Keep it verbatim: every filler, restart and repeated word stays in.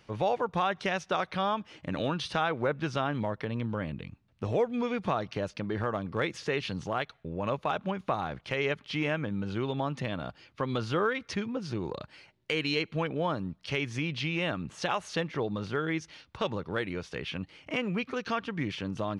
revolver podcast dot com, and Orange Tie Web Design, Marketing, and Branding. The Horrible Movie Podcast can be heard on great stations like one oh five point five K F G M in Missoula, Montana, from Missouri to Missoula, eighty-eight point one K Z G M, South Central Missouri's public radio station, and weekly contributions on